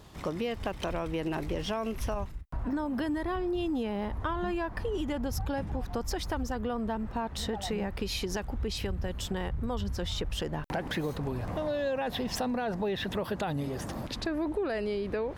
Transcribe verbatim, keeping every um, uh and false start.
Kobieta, to robię na bieżąco. No generalnie nie, ale jak idę do sklepów, to coś tam zaglądam, patrzę, czy jakieś zakupy świąteczne, może coś się przyda. Tak przygotowuję. No, raczej w sam raz, bo jeszcze trochę taniej jest. Jeszcze w ogóle nie idą.